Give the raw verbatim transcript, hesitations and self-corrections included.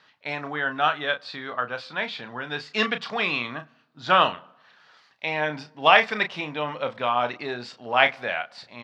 and we are not yet to our destination. We're in this in-between zone. And life in the kingdom of God is like that.